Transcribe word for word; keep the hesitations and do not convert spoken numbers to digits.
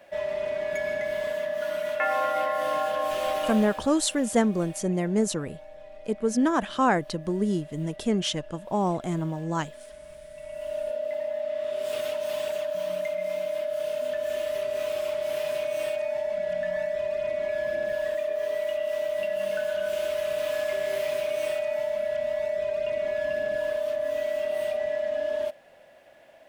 From their close resemblance in their misery, it was not hard to believe in the kinship of all animal life.